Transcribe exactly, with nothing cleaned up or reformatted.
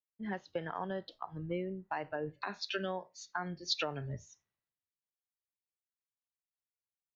It has been honored on the Moon by both astronauts and astronomers.